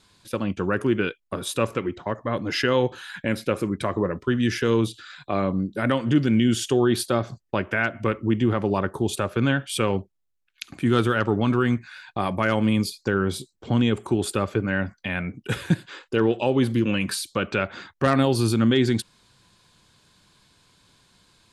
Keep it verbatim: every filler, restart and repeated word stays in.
selling directly to uh, stuff that we talk about in the show and stuff that we talk about on previous shows. Um, I don't do the news story stuff like that, but we do have a lot of cool stuff in there. So if you guys are ever wondering, uh, by all means, there's plenty of cool stuff in there, and there will always be links. But uh, Brownells is an amazing